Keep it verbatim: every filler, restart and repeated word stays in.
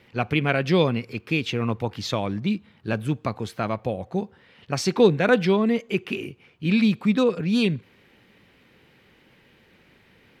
La prima ragione è che c'erano pochi soldi, la zuppa costava poco. La seconda ragione è che il liquido riempie